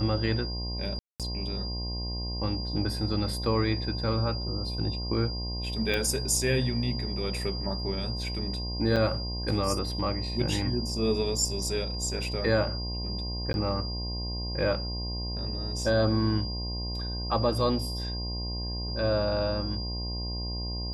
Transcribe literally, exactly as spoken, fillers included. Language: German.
mal redet. Ja, absolut, ja. Und ein bisschen so eine Story to tell hat, das finde ich cool. Stimmt, er ist, ist sehr unique im Deutschrap, Marco, ja, das stimmt. Ja, genau, das, das mag ich. Windshields oder sowas, so sehr, sehr stark. Ja, stimmt. Genau, ja. Ja, nice. Ähm, aber sonst, ähm,